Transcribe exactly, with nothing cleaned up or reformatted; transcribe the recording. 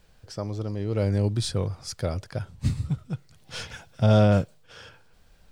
Samozrejme, Juraj neobyšiel skrátka. uh,